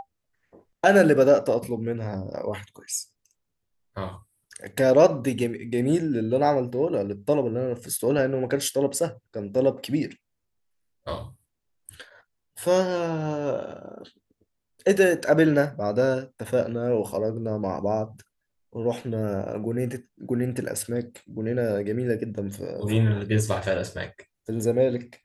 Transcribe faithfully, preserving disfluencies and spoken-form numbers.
انا اللي بدات اطلب منها واحد كويس. اه. كرد جم- جميل للي انا عملته لها، للطلب اللي انا نفذته لها، انه ما كانش طلب سهل، كان طلب كبير. اه. ف إيه، اتقابلنا بعدها، اتفقنا وخرجنا مع بعض، ورحنا جنينة جنينة الأسماك، جنينة جميلة جدا في في ودين اللي بيسبح فيها الاسماك. في الزمالك.